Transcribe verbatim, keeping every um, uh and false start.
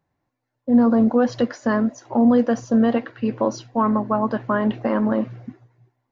In a linguistic sense, only the Semitic peoples form a well-defined family.